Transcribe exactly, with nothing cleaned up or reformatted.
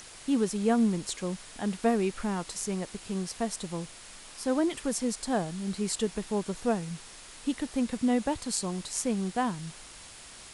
He was a young minstrel, and very proud to sing at the king's festival, so when it was his turn and he stood before the throne, he could think of no better song to sing than